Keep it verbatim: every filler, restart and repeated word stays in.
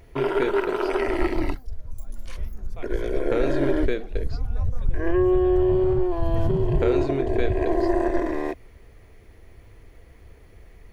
Midpayplex. Hands midpayplex. Hands midpayplex.